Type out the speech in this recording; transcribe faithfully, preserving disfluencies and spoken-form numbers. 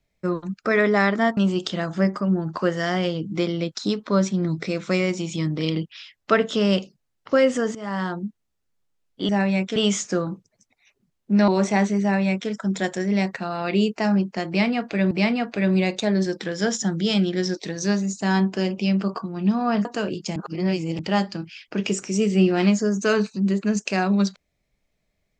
Pero, pero la verdad ni siquiera fue como cosa de, del equipo, sino que fue decisión de él, porque pues, o sea, sabía que listo. No, o sea, se sabía que el contrato se le acaba ahorita, a mitad de año, pero de año, pero mira que a los otros dos también, y los otros dos estaban todo el tiempo como, no, el trato, y ya no les hice el trato, porque es que si se iban esos dos, entonces nos quedábamos.